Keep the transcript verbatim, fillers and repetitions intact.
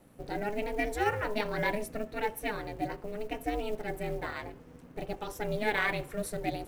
All'ordine del giorno abbiamo la ristrutturazione della comunicazione intraziendale, perché possa migliorare il flusso delle